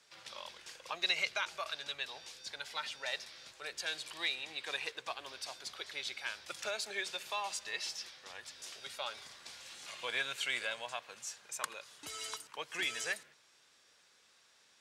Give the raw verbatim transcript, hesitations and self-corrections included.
Oh my God. I'm going to hit that button in the middle. It's going to flash red. When it turns green, you've got to hit the button on the top as quickly as you can. The person who's the fastest right, will be fine. Well, the other three then, what happens? Let's have a look. What green is it?